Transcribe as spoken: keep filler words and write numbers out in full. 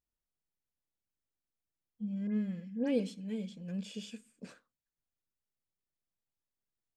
嗯，那也行，那也行，能吃是福。